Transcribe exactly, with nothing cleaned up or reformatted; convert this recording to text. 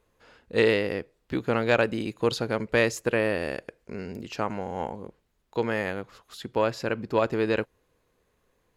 E più che una gara di corsa campestre, mh, diciamo, come si può essere abituati a vedere